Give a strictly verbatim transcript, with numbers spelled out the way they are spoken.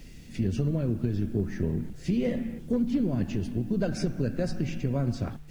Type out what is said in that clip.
Fie să nu mai lucreze cu offshore-ul, fie continuă acest lucru, dar să plătească și ceva în țară.